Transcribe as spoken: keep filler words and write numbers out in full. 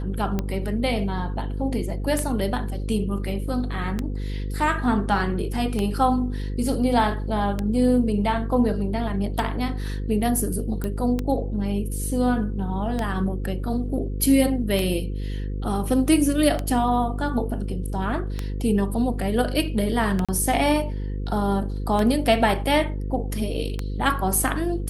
gặp một cái vấn đề mà bạn không thể giải quyết, xong đấy bạn phải tìm một cái phương án khác hoàn toàn để thay thế không? Ví dụ như là uh, như mình đang công việc mình đang làm hiện tại nhá, mình đang sử dụng một cái công cụ ngày xưa nó là một cái công cụ chuyên về uh, phân tích dữ liệu cho các bộ phận kiểm toán. Thì nó có một cái lợi ích đấy là nó sẽ uh, có những cái bài test cụ thể đã có sẵn